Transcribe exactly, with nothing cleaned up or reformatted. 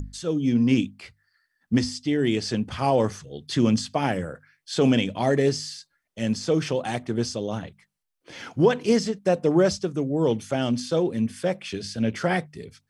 so unique, mysterious, and powerful to inspire so many artists and social activists alike? What is it that the rest of the world found so infectious and attractive